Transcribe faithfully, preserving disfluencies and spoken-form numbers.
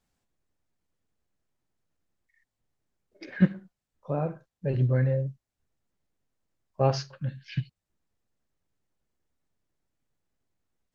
Claro, Bad Bunny é clássico, né?